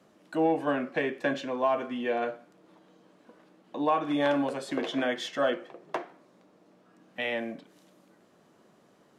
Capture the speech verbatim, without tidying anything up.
go over and pay attention to a lot of the uh, a lot of the animals I see with genetic stripe, and